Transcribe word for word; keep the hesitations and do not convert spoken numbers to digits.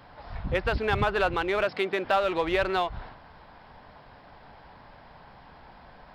Esta es una más de las maniobras que ha intentado el gobierno